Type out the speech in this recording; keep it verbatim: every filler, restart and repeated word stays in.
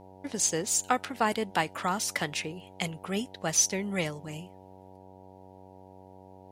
Services are provided by Cross Country and Great Western Railway.